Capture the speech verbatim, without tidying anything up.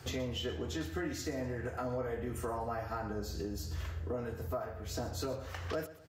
Changed it, which is pretty standard on what I do for all my Hondas, is run at the five percent. So let's